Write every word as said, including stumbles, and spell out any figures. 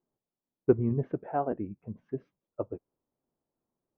The municipality consists of the